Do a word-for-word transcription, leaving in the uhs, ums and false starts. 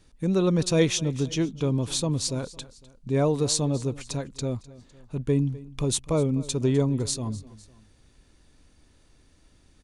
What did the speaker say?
In the limitation of the dukedom of Somerset, the elder son of the Protector had been postponed to the younger son.